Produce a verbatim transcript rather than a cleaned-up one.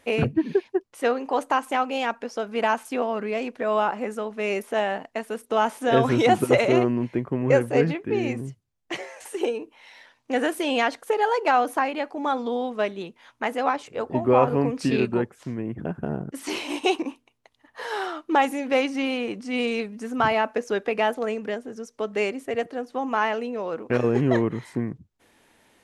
E se eu encostasse em alguém, a pessoa virasse ouro, e aí pra eu ah, resolver essa, essa situação Essa ia situação ser, não tem como ia ser reverter, né? difícil. Sim. Mas assim, acho que seria legal, eu sairia com uma luva ali. Mas eu acho, eu Igual a concordo vampira do contigo. X-Men. Sim. Mas em vez de, de desmaiar a pessoa e pegar as lembranças dos poderes, seria transformar ela em ouro. Ela em ouro, sim.